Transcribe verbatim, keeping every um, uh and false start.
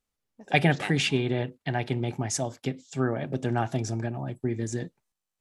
I can appreciate it and I can make myself get through it, but they're not things I'm going to like revisit